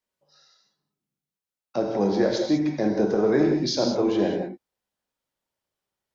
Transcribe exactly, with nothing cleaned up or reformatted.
Eclesiàstic entre Taradell i Santa Eugènia.